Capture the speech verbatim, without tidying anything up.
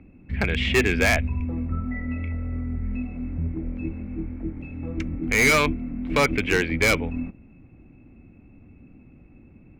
What kind of shit is that? There you go. Fuck the Jersey Devil.